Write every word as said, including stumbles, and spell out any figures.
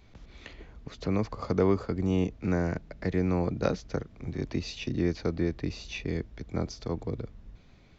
установка ходовых огней на renault duster две тысячи девятьсот две тысячи пятнадцатого года